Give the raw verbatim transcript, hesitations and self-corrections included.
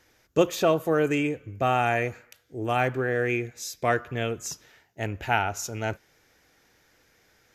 Bookshelf-worthy, buy, library, SparkNotes, and pass. And that